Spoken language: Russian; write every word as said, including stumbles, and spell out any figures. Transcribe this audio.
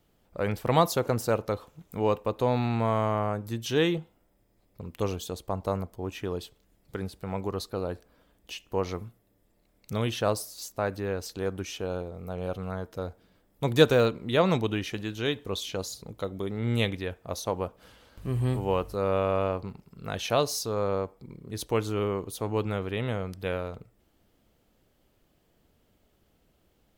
информацию о концертах. Вот, потом э, диджей, там тоже все спонтанно получилось. В принципе, могу рассказать чуть позже. Ну и сейчас стадия следующая, наверное, это... Ну, где-то я явно буду еще диджеить, просто сейчас ну, как бы негде особо. Uh-huh. Вот. А сейчас использую свободное время для...